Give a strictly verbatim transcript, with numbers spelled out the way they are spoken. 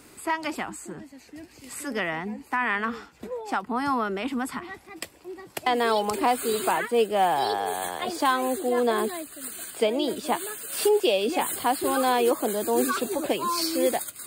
三个小时，四个人。当然了，小朋友们没什么彩。现在呢，我们开始把这个香菇呢整理一下、清洁一下。他说呢，有很多东西是不可以吃的。